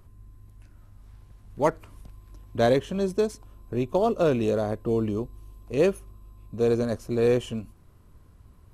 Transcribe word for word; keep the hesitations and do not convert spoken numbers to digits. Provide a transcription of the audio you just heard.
What direction is this? Recall earlier I had told you, if there is an acceleration